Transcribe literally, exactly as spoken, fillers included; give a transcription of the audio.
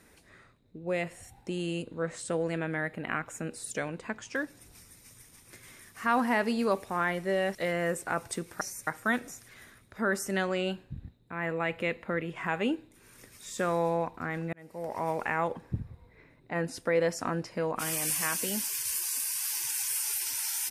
with the Rust-Oleum American Accent stone texture. How heavy you apply this is up to preference. Personally, I like it pretty heavy, so I'm gonna go all out and spray this until I am happy.